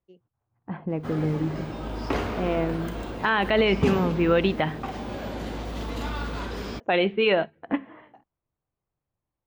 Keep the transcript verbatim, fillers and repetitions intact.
Ah, la colorita. Eh, ah, acá le decimos viborita. Parecido.